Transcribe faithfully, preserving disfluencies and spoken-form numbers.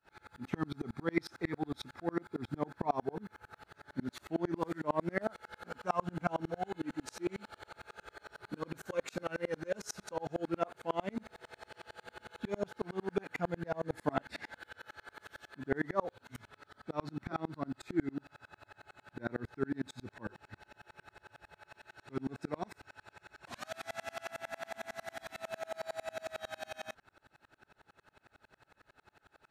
In terms of the brace able to support it, there's no problem. And it's fully loaded on there. A thousand pound mold, you can see. No deflection on any of this. It's all holding up fine. Just a little bit coming down the front. And there you go. A thousand pounds on two that are thirty inches apart. Go ahead and lift it off.